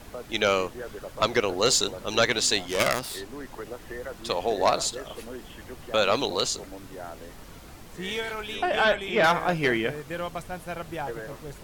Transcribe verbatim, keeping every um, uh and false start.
you know, I'm going to listen. I'm not going to say yes to a whole lot of stuff, but I'm going to listen. Sì, io ero lì, io ero lì. Yeah, I hear you. Ero abbastanza arrabbiato per questo.